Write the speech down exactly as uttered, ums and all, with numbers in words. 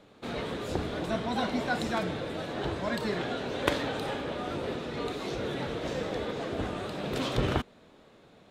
Poza, poza pista si zadnji. Orientiri.